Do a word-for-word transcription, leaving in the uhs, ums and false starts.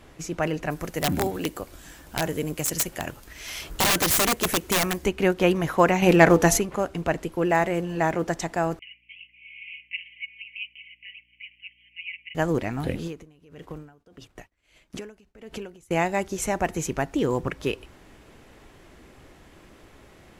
municipal, el transporte era público, ahora tienen que hacerse cargo. Y lo tercero es que efectivamente creo que hay mejoras en la ruta cinco, en particular en la ruta Chacao, ¿no? Sí. Y tiene que ver con una autopista. Yo lo que espero es que lo que se haga aquí sea participativo, porque